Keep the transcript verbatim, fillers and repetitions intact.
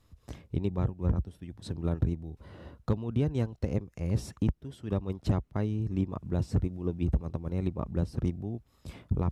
Ini baru dua ratus tujuh puluh sembilan ribu. Kemudian yang T M S itu sudah mencapai lima belas ribu lebih teman-teman ya, lima belas ribu